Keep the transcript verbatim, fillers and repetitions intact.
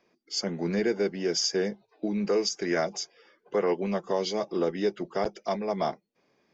Sangonera devia ser un dels triats, per alguna cosa l'havia tocat amb la mà.